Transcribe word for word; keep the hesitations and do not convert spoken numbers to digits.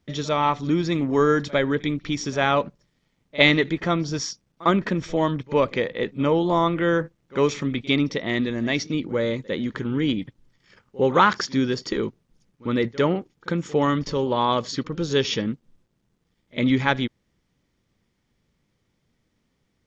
edges off, losing words by ripping pieces out, and it becomes this unconformed book. It, it no longer goes from beginning to end in a nice, neat way that you can read. Well, rocks do this too. When they don't conform to the law of superposition, and you have